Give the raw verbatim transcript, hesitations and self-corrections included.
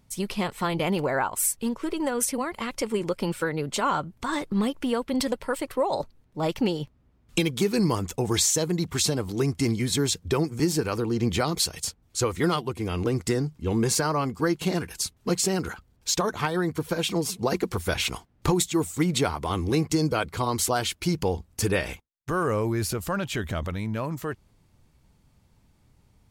you can't find anywhere else, including those who aren't actively looking for a new job, but might be open to the perfect role, like me. In a given month, over seventy percent of LinkedIn users don't visit other leading job sites. So if you're not looking on LinkedIn, you'll miss out on great candidates, like Sandra. Start hiring professionals like a professional. Post your free job on linkedin.com slash people today. Burrow is a furniture company known for